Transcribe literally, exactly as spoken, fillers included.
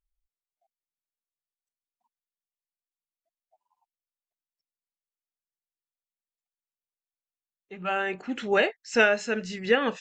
Eh ben, écoute, ouais, ça, ça me dit bien.